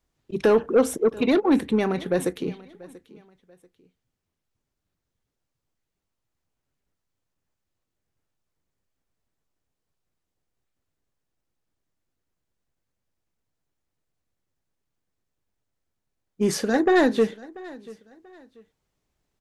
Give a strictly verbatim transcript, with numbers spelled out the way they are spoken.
Então, eu, eu queria muito que minha mãe estivesse aqui. Isso é verdade.